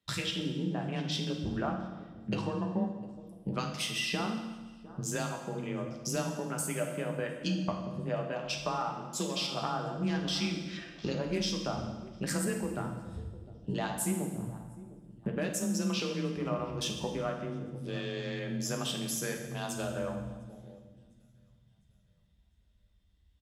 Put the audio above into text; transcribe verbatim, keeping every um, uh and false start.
אך יש לי מילים להניע אנשים לפעולה בכל מקום. הבנתי ששם זה המקום להיות. זה המקום להשיג הכי הרבה אימפקט, הכי הרבה השפעה, ליצור השראה, להניע אנשים, לרגש אותם, לחזק אותם, להעצים אותם. ובעצם זה מה שהוביל אותי לעולם הזה של קופירייטינג, וזה מה שאני עושה מאז ועד היום.